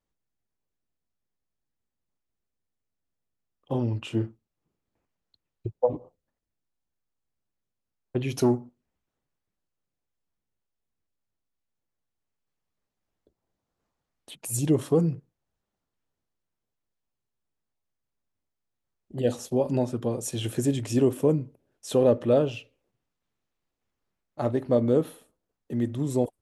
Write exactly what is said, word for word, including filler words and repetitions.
Oh mon Dieu. Pas pas du tout. Du xylophone? Hier soir, non, c'est pas. C'est je faisais du xylophone sur la plage avec ma meuf et mes douze enfants.